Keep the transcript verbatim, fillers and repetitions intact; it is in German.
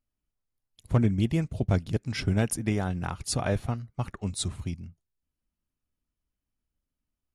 Von den Medien propagierten Schönheitsidealen nachzueifern, macht unzufrieden.